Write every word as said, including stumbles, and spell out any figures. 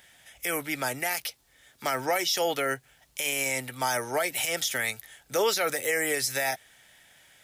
it would be my neck, my right shoulder, and my right hamstring. Those are the areas that